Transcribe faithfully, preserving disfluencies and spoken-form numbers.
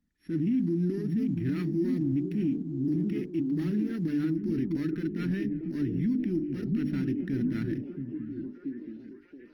सभी गुंडों से घिरा हुआ मिकी उनके इकबालिया बयान को रिकॉर्ड करता है और यूट्यूब पर प्रसारित करता है।